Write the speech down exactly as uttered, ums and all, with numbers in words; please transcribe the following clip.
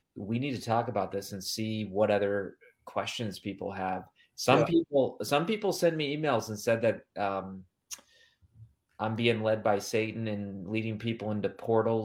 we need to talk about this and see what other questions people have. Some yeah. people, some people send me emails and said that um, I'm being led by Satan and leading people into portals